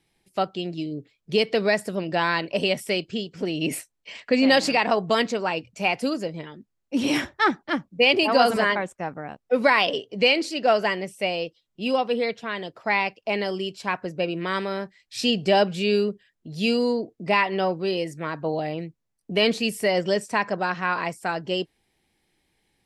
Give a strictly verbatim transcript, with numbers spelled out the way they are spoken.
fucking you. Get the rest of them gone ASAP, please. Because you know she got a whole bunch of like tattoos of him. Yeah. Then he that goes on. First cover up. Right. Then she goes on to say, you over here trying to crack Anna Lee Chopper's baby mama. She dubbed you. You got no riz, my boy. Then she says, let's talk about how I saw gay